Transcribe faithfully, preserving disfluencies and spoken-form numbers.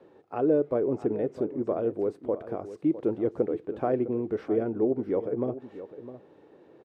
alle bei uns im Netz und überall, wo es Podcasts gibt. Und ihr könnt euch beteiligen, beschweren, loben, wie auch immer.